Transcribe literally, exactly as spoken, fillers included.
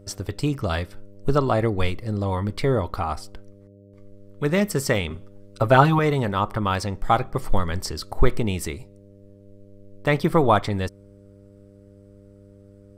the fatigue life with a lighter weight and lower material cost. With Ansys AIM, evaluating and optimizing product performance is quick and easy. Thank you for watching this.